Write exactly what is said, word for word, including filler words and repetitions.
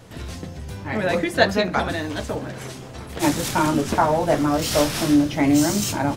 Right, we're like, who's that team coming in? That's a woman. I just found the towel that Molly stole from the training room. I don't